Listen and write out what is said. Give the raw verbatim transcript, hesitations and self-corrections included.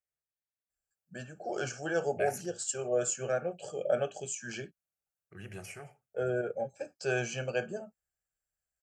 Mais du coup, je voulais Merci. rebondir sur, heu, sur un autre un autre sujet. Oui, bien sûr. Heu, en fait, heu, j'aimerais bien